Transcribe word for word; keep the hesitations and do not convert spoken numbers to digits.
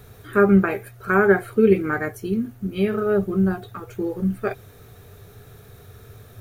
haben bei Prager Frühling Magazin mehrere hundert Autoren veröffentlicht.